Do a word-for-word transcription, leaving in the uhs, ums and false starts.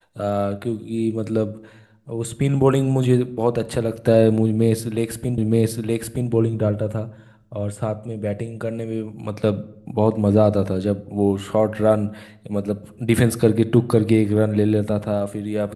आ, क्योंकि मतलब वो स्पिन बॉलिंग मुझे बहुत अच्छा लगता है। मुझ में इस लेग स्पिन में इस लेग स्पिन बॉलिंग डालता था। और साथ में बैटिंग करने में मतलब बहुत मज़ा आता था जब वो शॉर्ट रन मतलब डिफेंस करके टुक करके एक रन ले लेता था, फिर या